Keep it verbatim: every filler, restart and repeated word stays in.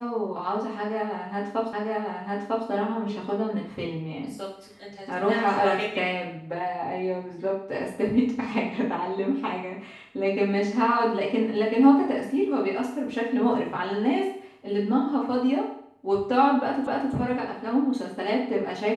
لو عاوزة حاجة هادفة بص حاجة هادفة بصراحة مش هاخدها من الفيلم يعني. بالضبط، أنتِ هتفيديني هاروح أقرا أعمل حاجة. كتاب، أيوه بالضبط، أستفيد في حاجة، أتعلم حاجة، لكن مش هاقعد لكن لكن هو كتأثير هو بيأثّر بشكل مقرف على الناس اللي دماغها فاضية وبتقعد بقى بقى تتفرّج على الأفلام والمسلسلات تبقى شايفة